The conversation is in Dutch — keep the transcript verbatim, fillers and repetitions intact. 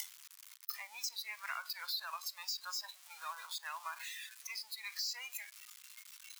En niet zozeer voor de auteurs zelf, tenminste dat zeg ik nu wel heel snel, maar het is natuurlijk zeker